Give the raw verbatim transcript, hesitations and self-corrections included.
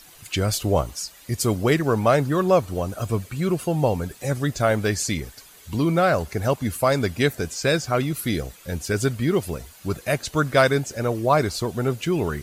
Just once. It's a way to remind your loved one of a beautiful moment every time they see it. Blue Nile can help you find the gift that says how you feel and says it beautifully. With expert guidance and a wide assortment of jewelry,